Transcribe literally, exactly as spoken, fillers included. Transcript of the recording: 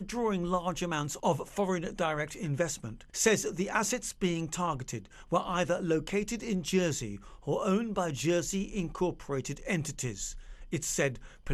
drawing large amounts of foreign direct investment, says the assets being targeted were either located in Jersey or owned by Jersey incorporated entities. It said